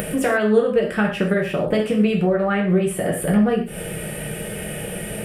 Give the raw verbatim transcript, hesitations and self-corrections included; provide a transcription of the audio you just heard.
things are a little bit controversial. They can be borderline racist. And I'm like,